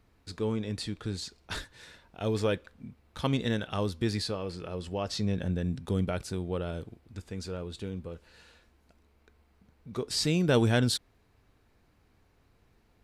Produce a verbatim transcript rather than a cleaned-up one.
going into, because I was like coming in and I was busy, so I was I was watching it and then going back to what I the things that I was doing, but go, seeing that we hadn't